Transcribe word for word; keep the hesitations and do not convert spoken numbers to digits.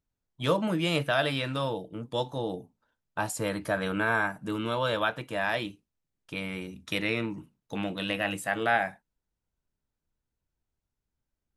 Yo muy bien, estaba leyendo un poco acerca de una, de un nuevo debate que hay, que quieren como que legalizar la,